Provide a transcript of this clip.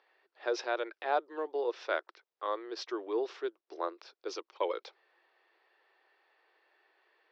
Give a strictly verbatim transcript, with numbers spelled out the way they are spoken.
has had an admirable effect on Mister Wilfrid Blunt as a poet.